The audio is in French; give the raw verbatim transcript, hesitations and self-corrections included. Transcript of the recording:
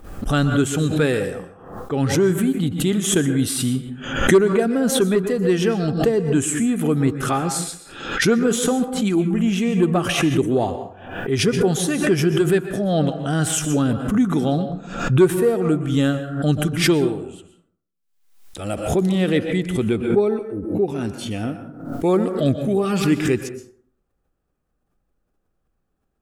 crainte de son père. Quand je vis, dit-il, celui-ci, que le gamin se mettait déjà en tête de suivre mes traces, je me sentis obligé de marcher droit, et je pensais que je devais prendre un soin plus grand de faire le bien en toutes choses. Dans la première épître de Paul aux Corinthiens, Paul encourage les chrétiens